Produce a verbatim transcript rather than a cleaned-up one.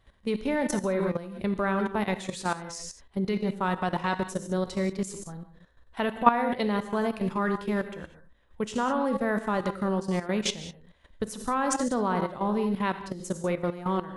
The appearance of Waverley, embrowned by exercise and dignified by the habits of military discipline, had acquired an athletic and hardy character, which not only verified the colonel's narration, but surprised and delighted all the inhabitants of Waverley Honour.